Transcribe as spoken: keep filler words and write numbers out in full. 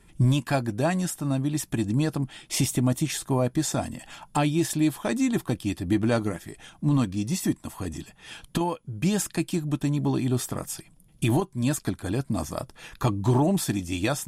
никогда не становились предметом систематического описания, а если и входили в какие-то библиографии, многие действительно входили, то без каких бы то ни было иллюстраций. И вот несколько лет назад, как гром среди ясного